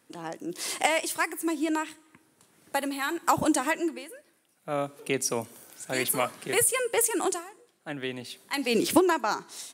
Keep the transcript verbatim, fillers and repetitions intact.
unterhalten. Äh, ich frage jetzt mal hier nach, bei dem Herrn, auch unterhalten gewesen? Äh, geht so, sage ich mal. Geht. Bisschen, bisschen unterhalten? Ein wenig. Ein wenig, wunderbar.